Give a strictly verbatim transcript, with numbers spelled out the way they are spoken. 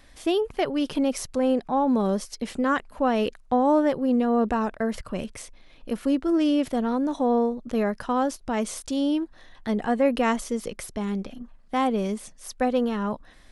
think that we can explain almost, if not quite, all that we know about earthquakes if we believe that on the whole they are caused by steam and other gases expanding, that is, spreading out,